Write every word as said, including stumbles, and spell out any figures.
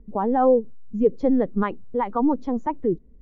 Quá lâu, Diệp Trân lật mạnh, lại có một trang sách từ